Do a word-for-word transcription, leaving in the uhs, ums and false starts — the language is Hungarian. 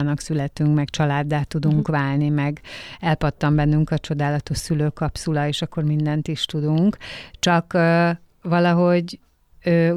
születünk, meg családdá tudunk uh-huh. válni, meg elpattan bennünk a csodálatos szülőkapszula, és akkor mindent is tudunk. Csak uh, valahogy uh,